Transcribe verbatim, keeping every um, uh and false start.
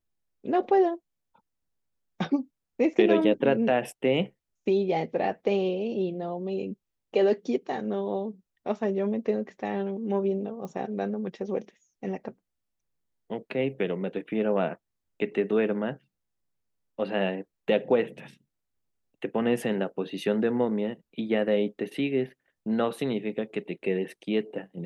No puedo. Es que Pero no, ya mm, trataste. sí, ya traté y no me quedo quieta, no, o sea, yo me tengo que estar moviendo, o sea, dando muchas vueltas en la cama. Ok, pero me refiero a que te duermas, o sea, te acuestas, te pones en la posición de momia y ya de ahí te sigues. No significa que te quedes quieta,